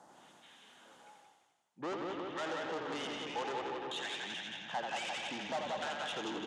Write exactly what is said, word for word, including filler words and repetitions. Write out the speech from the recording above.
This relatively modern chain has a substantially